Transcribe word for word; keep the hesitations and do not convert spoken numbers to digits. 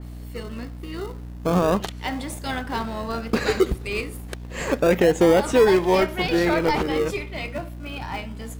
film with you. Uh-huh. I'm just gonna come over with my face. Okay, so that's your reward like for being in a video. Every shot I let you take of me, I'm just